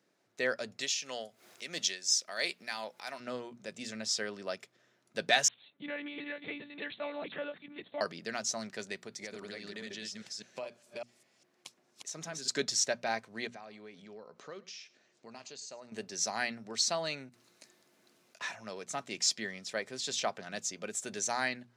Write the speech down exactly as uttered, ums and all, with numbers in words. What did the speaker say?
their additional images, all right? Now, I don't know that these are necessarily, like, the best. You know what I mean? They're selling, like, it's Barbie. They're not selling because they put together really good images. But uh, sometimes it's good to step back, reevaluate your approach. We're not just selling the design. We're selling, I don't know, it's not the experience, right? Because it's just shopping on Etsy. But it's the design,